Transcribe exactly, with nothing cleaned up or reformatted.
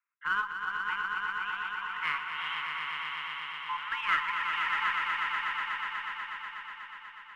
น้องคุณเป็นคนดีขนาดนี้ผมไม่อยาก